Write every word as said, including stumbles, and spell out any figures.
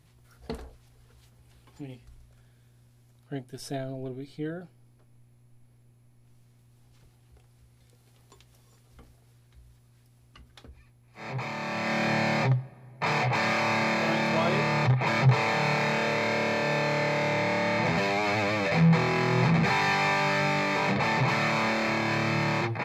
Let me crank the sound a little bit here.